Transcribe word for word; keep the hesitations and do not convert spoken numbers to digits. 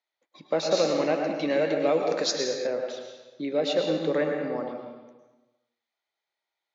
Hi passa l'anomenat Itinerari Blau de Castelldefels i hi baixa un torrent homònim.